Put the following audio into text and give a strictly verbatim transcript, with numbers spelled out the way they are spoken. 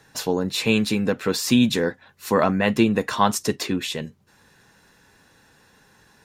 in changing the procedure for amending the Constitution.